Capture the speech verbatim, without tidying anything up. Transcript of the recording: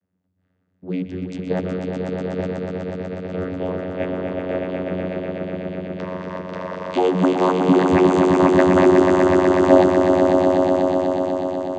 We do together.